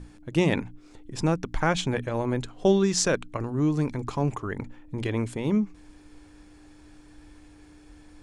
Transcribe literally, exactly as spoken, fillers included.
Again, is not the passionate element wholly set on ruling and conquering and getting fame?